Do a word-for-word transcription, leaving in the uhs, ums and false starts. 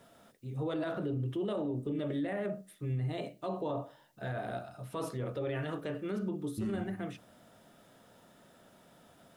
هو اللي اخذ البطوله، وكنا بنلاعب في النهائي اقوى آه، فصل يعتبر. يعني هو كانت الناس بتبص لنا ان امم احنا مش